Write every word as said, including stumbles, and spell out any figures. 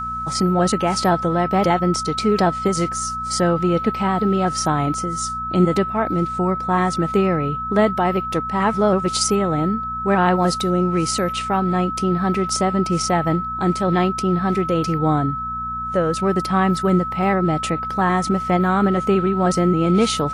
Wilson was a guest of the Lebedev Institute of Physics, Soviet Academy of Sciences, in the Department for Plasma Theory, led by Viktor Pavlovich Selin, where I was doing research from nineteen seventy-seven until nineteen eighty-one. Those were the times when the parametric plasma phenomena theory was in the initial